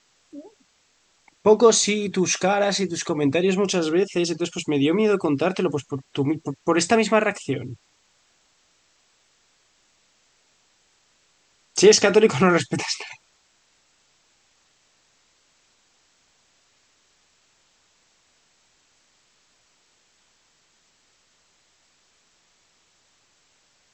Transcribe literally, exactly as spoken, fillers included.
Poco sí, tus caras y tus comentarios muchas veces, entonces pues me dio miedo contártelo, pues por, tu mi- por, por esta misma reacción. Si es católico no respetas.